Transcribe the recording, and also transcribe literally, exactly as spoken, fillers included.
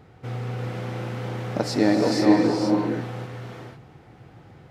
That's the angle.